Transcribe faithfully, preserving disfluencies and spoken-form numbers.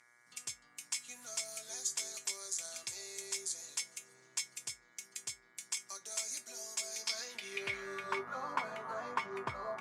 You know, last night was amazing. Although you blow my mind, you blow my mind, you blow